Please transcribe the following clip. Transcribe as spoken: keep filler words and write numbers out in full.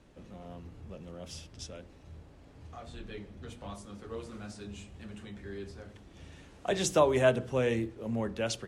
um, letting the refs decide. Obviously a big response in the third. What was the message in between periods there? I just thought we had to play a more desperate